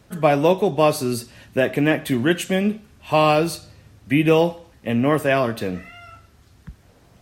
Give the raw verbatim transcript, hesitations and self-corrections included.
by local buses that connect to Richmond, Hawes, Beadle, and North Allerton.